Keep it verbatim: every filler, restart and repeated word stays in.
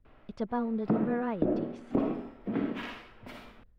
It abounded in varieties.